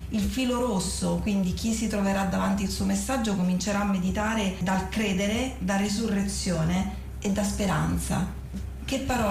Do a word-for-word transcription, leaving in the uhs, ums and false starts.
Il filo rosso, quindi chi si troverà davanti il suo messaggio comincerà a meditare dal credere, da resurrezione e da speranza. Che parola